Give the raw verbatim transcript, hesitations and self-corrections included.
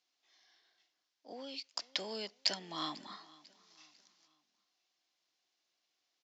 ой кто это мама